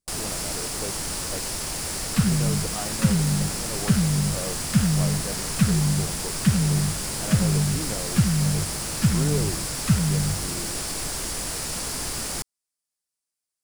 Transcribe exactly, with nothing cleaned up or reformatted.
to one another. But like, he knows that I know the inner workings of why veterans day is so important to me, and I know that he knows and is really